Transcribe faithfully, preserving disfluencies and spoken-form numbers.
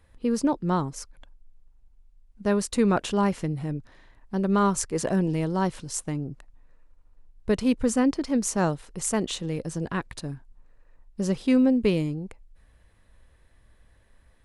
He was not masked. There was too much life in him, and a mask is only a lifeless thing. But he presented himself essentially as an actor, as a human being